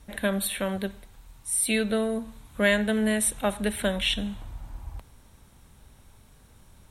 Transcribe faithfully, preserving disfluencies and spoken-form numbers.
comes from the pseudo-randomness of the function.